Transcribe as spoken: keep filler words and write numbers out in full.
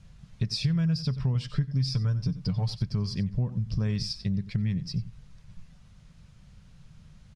Its humanist approach quickly cemented the hospital's important place in the community.